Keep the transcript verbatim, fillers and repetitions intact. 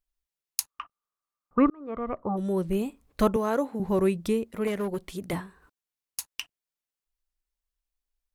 Wĩmenyerere ũmũthĩ tondũ wa rũhuho rũingĩ rũrĩa rũgũtinda.